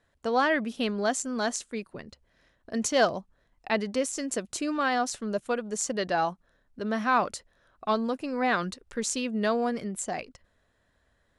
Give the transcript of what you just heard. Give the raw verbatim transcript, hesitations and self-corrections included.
The latter became less and less frequent, until, at a distance of two miles from the foot of the citadel, the mahout, on looking round, perceived no one in sight.